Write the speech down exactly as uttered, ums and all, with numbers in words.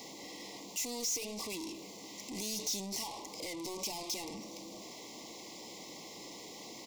Chu Seng Hui, Lee Kin Tat, and Low Thia Khiang.